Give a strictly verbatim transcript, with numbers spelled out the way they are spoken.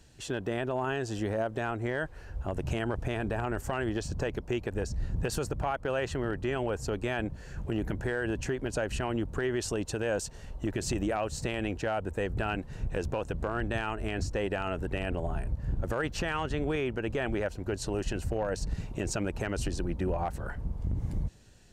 of dandelions as you have down here. Uh, the camera pan down in front of you just to take a peek at this. This was the population we were dealing with. So again, when you compare the treatments I've shown you previously to this, you can see the outstanding job that they've done as both the burn down and stay down of the dandelion. A very challenging weed, but again, we have some good solutions for us in some of the chemistries that we do offer.